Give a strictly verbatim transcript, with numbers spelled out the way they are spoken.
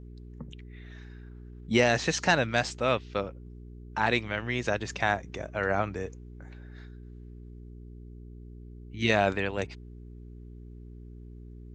Yeah, it's just kind of messed up, but adding memories, I just can't get around it. Yeah, they're like